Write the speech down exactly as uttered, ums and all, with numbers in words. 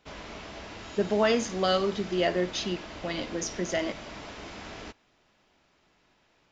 The boys lowered the other cheek when it was presented.